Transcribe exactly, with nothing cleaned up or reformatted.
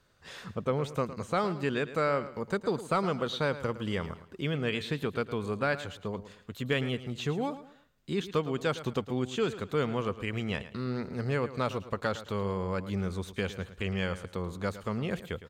Потому что на самом деле это вот это вот самая большая проблема. Именно решить вот эту задачу, что вот у тебя нет ничего, и чтобы у тебя что-то получилось, которое можно применять. Например, вот наш вот пока что один из успешных примеров это с Газпромнефтью.